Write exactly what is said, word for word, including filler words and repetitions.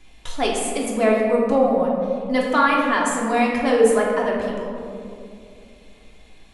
Place is where you were born, in a fine house and wearing clothes like other people.